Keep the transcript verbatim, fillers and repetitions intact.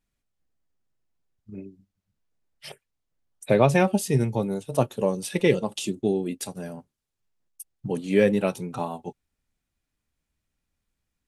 음, 제가 생각할 수 있는 거는 살짝 그런 세계 연합 기구 있잖아요. 뭐 유엔이라든가 뭐